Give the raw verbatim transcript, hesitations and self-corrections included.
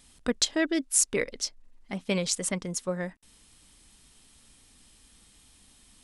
Perturbed spirit. I finished the sentence for her.